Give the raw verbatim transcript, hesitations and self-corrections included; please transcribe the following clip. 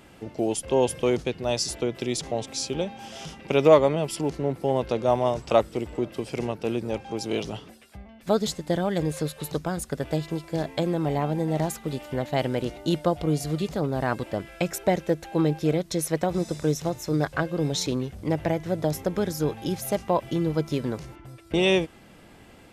около сто, сто и петнайсет, сто и трийсет конски сили. Предлагаме абсолютно пълната гама трактори, които фирмата Лиднер произвежда. Водещата роля на селскостопанската техника е намаляване на разходите на фермери и по-производителна работа. Експертът коментира, че световното производство на агромашини напредва доста бързо и все по-иновативно. Ние